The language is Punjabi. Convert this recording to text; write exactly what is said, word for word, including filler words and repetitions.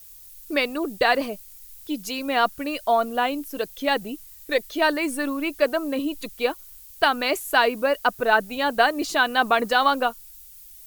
ਮੈਨੂੰ ਡਰ ਹੈ ਕੀ ਜੇ ਮੈਂ ਆਪਣੀ ਔਨਲਾਈਨ ਸੁਰੱਖਿਆ ਦੀ ਰੱਖਿਆ ਲਈ ਜ਼ਰੂਰੀ ਕਦਮ ਨਹੀਂ ਚੁੱਕਿਆ, ਤਾਂ ਮੈਂ ਸਾਈਬਰ ਅਪਰਾਧੀਆਂ ਦਾ ਨਿਸ਼ਾਨਾ ਬਣ ਜਾਵਾਂਗਾ।